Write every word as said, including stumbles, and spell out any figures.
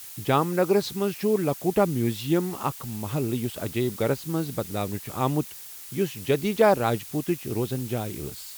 جامنگرس منٛز چھُ لکھوٹا میوٗزیم، اکھ محل یُس عجٲئب گھرس منٛز بدلاونہٕ چھُ آمُت، یُس جدیجا راجپوتٕچ روزن جاۓ ٲس۔